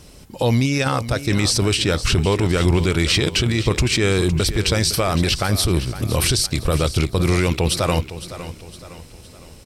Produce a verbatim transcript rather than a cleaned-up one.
Omija takie miejscowości jak Przyborów, jak Rude Rysie, czyli poczucie bezpieczeństwa mieszkańców, no wszystkich, prawda, którzy podróżują tą starą